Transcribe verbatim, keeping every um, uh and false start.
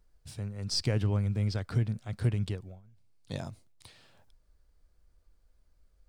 and, and scheduling and things, I couldn't I couldn't get one. Yeah.